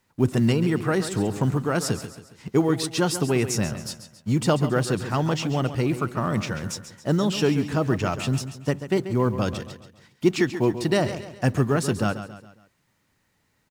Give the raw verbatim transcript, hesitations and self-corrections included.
with the Name Your Price tool from Progressive. It works just the way it sounds. You tell Progressive how much you want to pay for car insurance, and they'll show you coverage options that fit your budget. Get your quote today at progressive dot com.